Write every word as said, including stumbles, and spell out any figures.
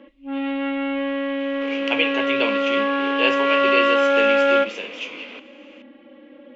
I mean cutting down the tree. As for mine, the guy is just standing still beside the tree.